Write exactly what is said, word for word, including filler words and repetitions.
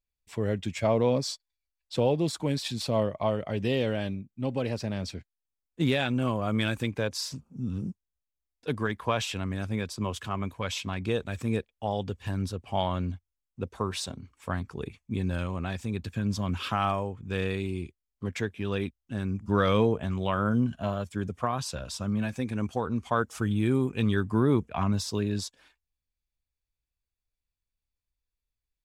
for her to chow to us? So all those questions are, are, are there and nobody has an answer. Yeah, no, I mean, I think that's a great question. I mean, I think that's the most common question I get. And I think it all depends upon the person, frankly, you know, and I think it depends on how they matriculate and grow and learn uh, through the process. I mean, I think an important part for you and your group, honestly, is